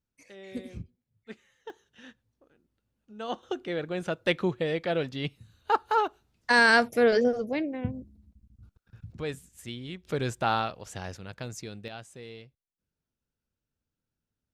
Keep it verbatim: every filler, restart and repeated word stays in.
Eh, no, qué vergüenza. T Q G de Karol G. Ah, pero eso es bueno. Pues sí, pero está, o sea, es una canción de hace